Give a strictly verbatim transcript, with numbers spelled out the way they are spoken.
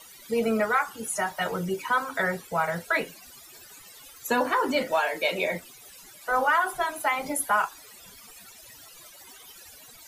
leaving the rocky stuff that would become Earth water-free. So how did water get here? For a while, some scientists thought